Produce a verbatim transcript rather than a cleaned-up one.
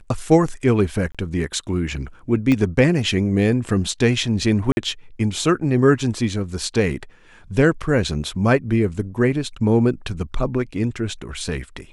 A fourth ill effect of the exclusion would be the banishing men from stations in which, in certain emergencies of the state, their presence might be of the greatest moment to the public interest or safety.